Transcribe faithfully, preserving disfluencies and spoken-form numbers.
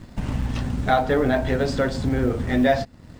out there when that pivot starts to move. And that's